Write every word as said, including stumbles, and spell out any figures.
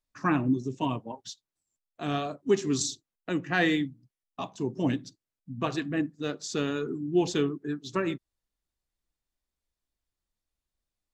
crown of the firebox, uh, which was okay up to a point, but it meant that uh, water, it was very